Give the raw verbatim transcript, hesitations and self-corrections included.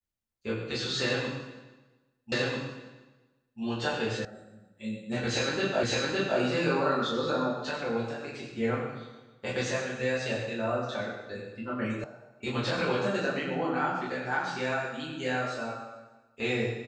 Que eso sucede, mu- sucede mu- muchas veces, en, especialmente, en pa- especialmente en países que, bueno, nosotros sabemos muchas revueltas que existieron, especialmente hacia este lado del charco de Latinoamérica, y muchas revueltas que también hubo en África, en Asia, en India, o sea.